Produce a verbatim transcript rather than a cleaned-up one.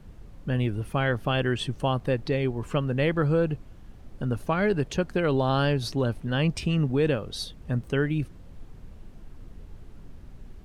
Many of the firefighters who fought that day were from the neighborhood, and the fire that took their lives left nineteen widows and thirty